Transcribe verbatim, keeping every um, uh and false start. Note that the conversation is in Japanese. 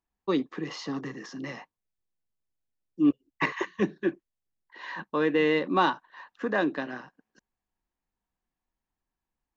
ごいプレッシャーでですね。うん。それで、まあ、普段から